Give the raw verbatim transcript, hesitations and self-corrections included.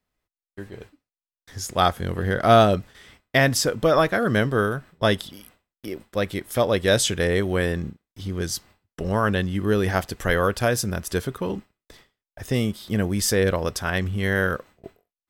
You're good. He's laughing over here. Um, and so, but like I remember, like, it, like it felt like yesterday when he was born, and you really have to prioritize, and that's difficult. I think, you know, we say it all the time here.